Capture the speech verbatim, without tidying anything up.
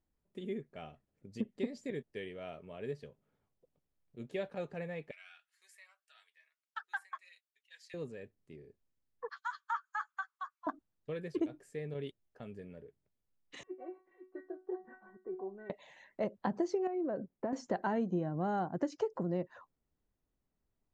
っていうか、実験してるってよりは、もうあれでしょ。浮き輪買う金ないから、風船あったわみたいな。風船で浮き輪しようぜっていう。それでしょ、学生乗り、完全なる。ちょっと待って、ごめん。え、私が今出したアイディアは、私結構ね、